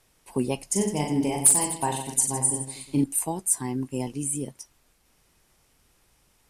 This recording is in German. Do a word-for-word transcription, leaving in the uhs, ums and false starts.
Projekte werden derzeit beispielsweise in Pforzheim realisiert.